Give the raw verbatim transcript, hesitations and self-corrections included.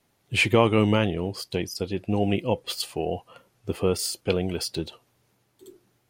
The Chicago Manual states that it normally opts for the first spelling listed.